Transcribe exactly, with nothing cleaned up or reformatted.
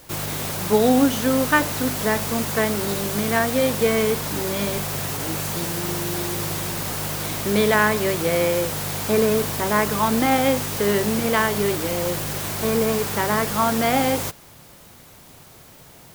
Bonjour à toute la compagnie, mais la yéyette n'est pas ici. Mais la yéyette, elle est à la grand-messe, mais la yéyette, elle est à la grand-messe.